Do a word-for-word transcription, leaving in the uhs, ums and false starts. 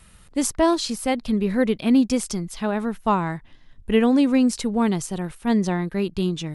This bell, she said, can be heard at any distance, however far, but it only rings to warn us that our friends are in great danger.